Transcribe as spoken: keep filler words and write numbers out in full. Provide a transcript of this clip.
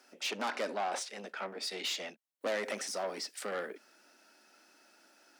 should not get lost in the conversation. Larry, thanks as always for